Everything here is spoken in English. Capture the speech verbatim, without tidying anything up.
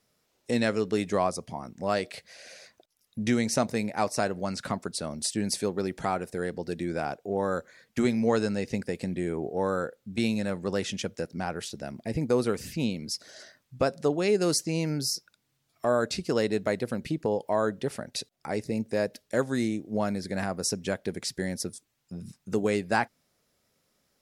inevitably draws upon, like doing something outside of one's comfort zone. Students feel really proud if they're able to do that, or doing more than they think they can do, or being in a relationship that matters to them. I think those are themes, but the way those themes are articulated by different people are different. I think that everyone is going to have a subjective experience of the way that